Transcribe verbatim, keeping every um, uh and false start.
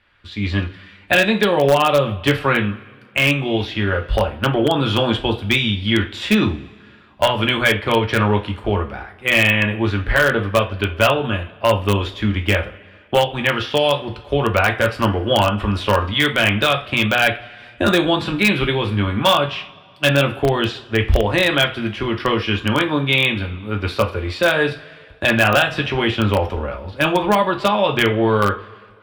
season. And I think there were a lot of different angles here at play. Number one, this is only supposed to be year two of a new head coach and a rookie quarterback. And it was imperative about the development of those two together. Well, we never saw it with the quarterback. That's number one. From the start of the year, banged up, came back. You know, they won some games, but he wasn't doing much. And then, of course, they pull him after the two atrocious New England games and the stuff that he says. And now that situation is off the rails. And with Robert Saleh, there were